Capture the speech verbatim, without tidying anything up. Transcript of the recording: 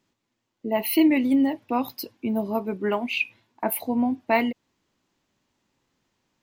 La Fémeline porte une robe blanche à froment pâle.